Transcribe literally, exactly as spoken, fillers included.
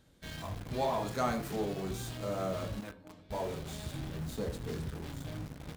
What I was going for was uh, Never Mind the Bollocks, Sex Pistols.